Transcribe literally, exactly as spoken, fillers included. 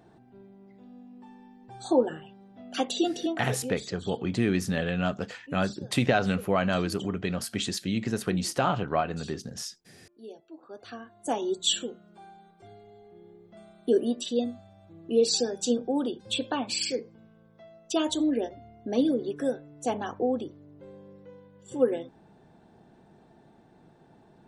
后来他天天 aspect of what we do, isn't it? And uh, you know, two thousand four, I know, is it would have been auspicious for you because that's when you started, right, in the business. 也不和他在一处。有一天，约瑟进屋里去办事，家中人没有一个在那屋里。妇人